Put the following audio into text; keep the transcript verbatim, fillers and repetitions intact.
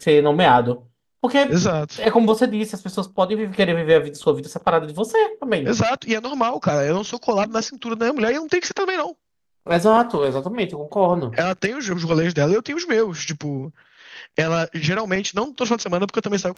ser nomeado. Porque Exato. é como você disse, as pessoas podem viver- querer viver a vida, sua vida separada de você também. Exato. E é normal, cara. Eu não sou colado na cintura da minha mulher e não tem que ser também, não. Exato, exatamente, eu concordo. Ela tem os, os rolês dela e eu tenho os meus. Tipo, ela geralmente, não todo final de semana, porque eu também saio